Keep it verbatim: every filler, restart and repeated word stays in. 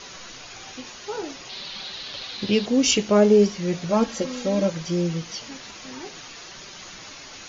Бегущий по лезвию двадцать сорок девять.